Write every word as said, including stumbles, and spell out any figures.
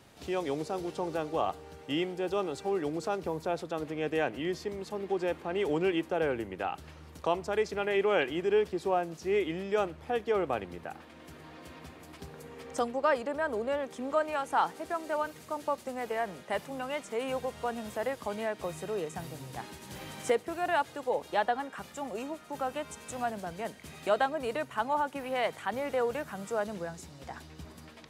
시형 용산구청장과 이임재 전 서울 용산경찰서장 등에 대한 일 심 선고 재판이 오늘 잇따라 열립니다. 검찰이 지난해 일월 이들을 기소한 지 일 년 팔 개월 만입니다. 정부가 이르면 오늘 김건희 여사, 해병대원 특검법 등에 대한 대통령의 제이 요구권 행사를 건의할 것으로 예상됩니다. 재표결을 앞두고 야당은 각종 의혹 부각에 집중하는 반면 여당은 이를 방어하기 위해 단일 대우를 강조하는 모양새입니다.